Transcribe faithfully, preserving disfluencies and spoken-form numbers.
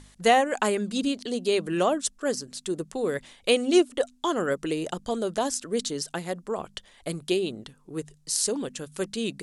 There I immediately gave large presents to the poor, and lived honorably upon the vast riches I had brought and gained with so much of fatigue